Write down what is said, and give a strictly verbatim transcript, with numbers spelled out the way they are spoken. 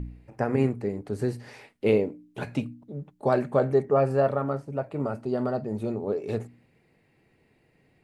Exactamente. Entonces, eh, ¿a ti cuál, cuál de todas esas ramas es la que más te llama la atención? O, eh,